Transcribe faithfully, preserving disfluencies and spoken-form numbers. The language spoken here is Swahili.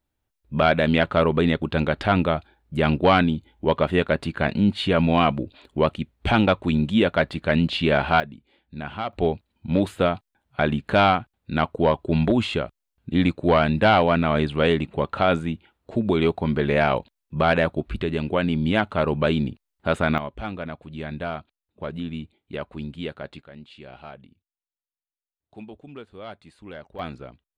Baada ya miaka arobaini ya kutangatanga jangwani, wakafika katika nchi ya Moabu, wakipanga kuingia katika nchi ya ahadi. Na hapo Musa alikaa na kuwakumbusha ili kuandaa wana wa Israeli kwa kazi kubwa iliyoko mbele yao. Baada ya kupita jangwani miaka arobaini, sasa anawapanga na kujiandaa kwa ajili ya kuingia katika nchi ya ahadi. Kumbukumbu la Torati sura ya kwanza